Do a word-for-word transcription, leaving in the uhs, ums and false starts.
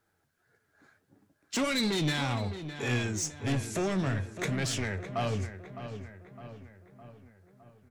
Joining me now is the former commissioner of